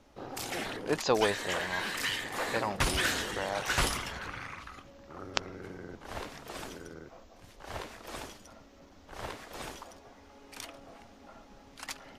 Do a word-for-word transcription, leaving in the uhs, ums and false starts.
It's a waste of ammo. They don't use crap.